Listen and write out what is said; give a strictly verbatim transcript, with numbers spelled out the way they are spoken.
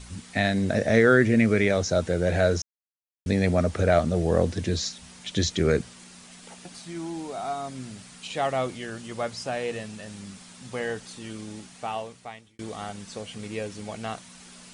And I, I urge anybody else out there that has something they want to put out in the world to just to just do it. To um, shout out your, your website and, and where to follow, find you on social medias and whatnot.